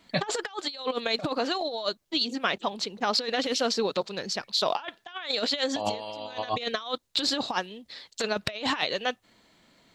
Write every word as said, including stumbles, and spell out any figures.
它是高级邮轮没错，可是我自己是买通勤票，所以那些设施我都不能享受啊。当然有些人是直接住在那边、哦、然后就是环整个北海的，那